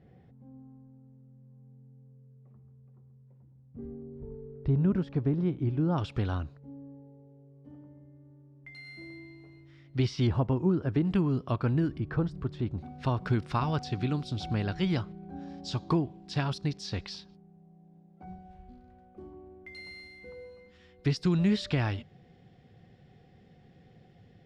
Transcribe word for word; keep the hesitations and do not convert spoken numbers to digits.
Det er nu, du skal vælge i lydafspilleren. Hvis I hopper ud af vinduet og går ned i kunstbutikken for at købe farver til Willumsens malerier, så gå til afsnit seks. Hvis du er nysgerrig